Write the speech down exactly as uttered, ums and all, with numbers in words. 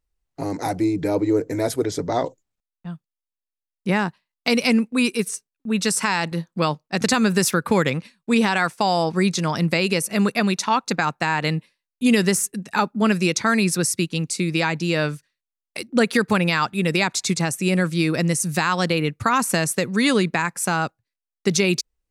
um, I B W, and that's what it's about. Yeah. Yeah. And, and we, it's, we just had, well, at the time of this recording, we had our fall regional in Vegas, and we, and we talked about that. And, you know, this, uh, one of the attorneys was speaking to the idea of, like you're pointing out, you know, the aptitude test, the interview, and this validated process that really backs up the J T